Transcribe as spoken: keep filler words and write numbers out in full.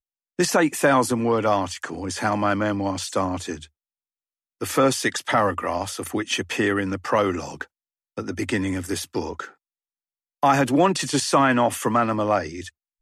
This eight thousand word article is how my memoir started. The first six paragraphs of which appear in the prologue at the beginning of this book. I had wanted to sign off from Animal Aid